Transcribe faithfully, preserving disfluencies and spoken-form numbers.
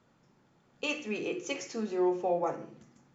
eight three eight six two zero four one